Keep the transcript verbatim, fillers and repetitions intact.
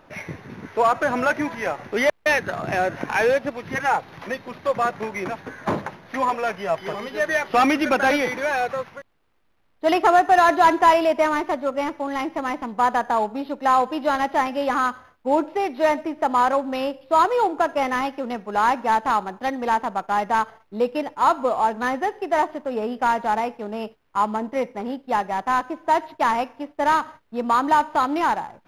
तो आप पे हमला क्यों किया? तो ये हाईवे से पूछिए ना। नहीं, कुछ तो बात होगी ना, क्यों हमला किया आपका? स्वामी जी बताइए। चलिए खबर पर और जानकारी लेते हैं। हमारे साथ जुड़ गए हैं फोन लाइन से हमारे संवाददाता ओपी शुक्ला। ओपी, जानना चाहेंगे यहाँ गोडसे जयंती समारोह में स्वामी ओम का कहना है कि उन्हें बुलाया गया था, आमंत्रण मिला था बाकायदा, लेकिन अब ऑर्गेनाइजर्स की तरफ से तो यही कहा जा रहा है कि उन्हें आमंत्रित नहीं किया गया था। आखिर सच क्या है, किस तरह ये मामला अब सामने आ रहा है?